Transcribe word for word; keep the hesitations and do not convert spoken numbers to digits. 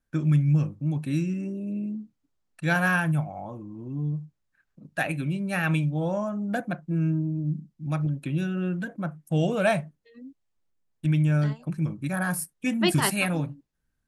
tự mình mở một cái gara nhỏ ở, tại kiểu như nhà mình có đất mặt mặt kiểu như đất mặt phố rồi đây, Ừ. thì mình ờ, Đấy, có thể mở cái gara chuyên với sửa cả xe thôi.